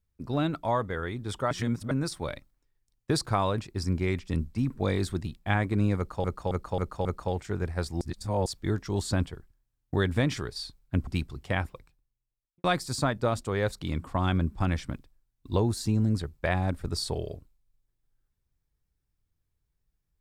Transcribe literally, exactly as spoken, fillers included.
Glenn Arbery describes him in this way. This college is engaged in deep ways with the agony of a, cult, a, cult, a, cult, a, cult, a culture that has its whole spiritual center. We're adventurous and deeply Catholic. He likes to cite Dostoevsky in Crime and Punishment. Low ceilings are bad for the soul.